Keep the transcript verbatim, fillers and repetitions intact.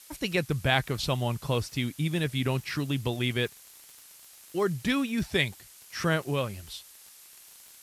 have to get the back of someone close to you, even if you don't truly believe it? Or do you think Trent Williams